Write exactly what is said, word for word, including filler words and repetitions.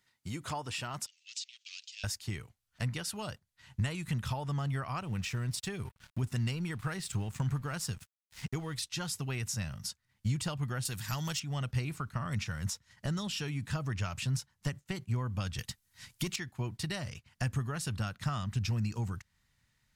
You call the shots on S Q. And guess what? Now you can call them on your auto insurance too with the Name Your Price tool from Progressive. It works just the way it sounds. You tell Progressive how much you want to pay for car insurance, and they'll show you coverage options that fit your budget. Get your quote today at progressive dot com to join the over